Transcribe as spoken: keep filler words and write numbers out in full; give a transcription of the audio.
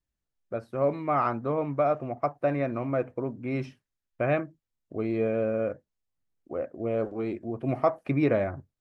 بس هم عندهم بقى طموحات تانية ان هم يدخلوا الجيش، فاهم؟ و... و... و... و... وطموحات كبيرة يعني.